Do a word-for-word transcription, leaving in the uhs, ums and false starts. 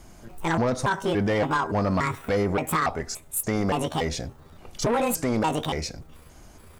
And I want to talk to you today about one of my favorite topics, STEAM education. So what is STEAM education?